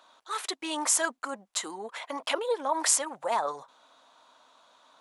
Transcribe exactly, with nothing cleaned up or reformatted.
After being so good too, and coming along so well.